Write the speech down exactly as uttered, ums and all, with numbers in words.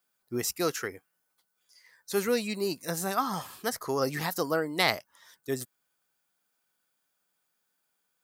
through a skill tree. So it's really unique. I was like, oh, that's cool. Like, you have to learn that. There's